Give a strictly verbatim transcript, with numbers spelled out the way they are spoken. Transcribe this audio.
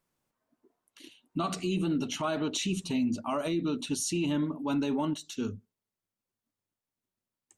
Not even the tribal chieftains are able to see him when they want to.